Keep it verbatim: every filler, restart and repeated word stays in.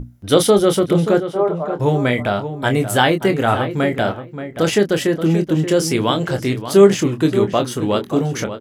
जसो जसो तुमकां चड अणभव मेळटा आनी जायते ग्राहक मेळटात, तशे तशे तुमी तुमच्या सेवांखातीर चड शुल्क घेवपाक सुरवात करूंक शकतात.